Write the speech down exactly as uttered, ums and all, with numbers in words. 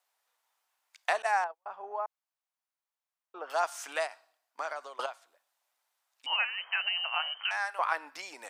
ألا وهو الغفلة، مرض الغفلة، الإيمان عن دينه.